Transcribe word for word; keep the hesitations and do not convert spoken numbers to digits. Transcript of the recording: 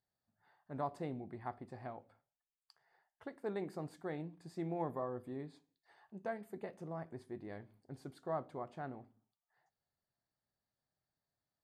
and our team will be happy to help. Click the links on screen to see more of our reviews, and don't forget to like this video and subscribe to our channel.